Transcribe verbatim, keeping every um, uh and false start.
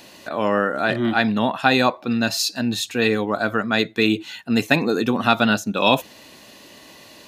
or I, mm-hmm. I'm not high up in this industry or whatever it might be, and they think that they don't have anything to offer.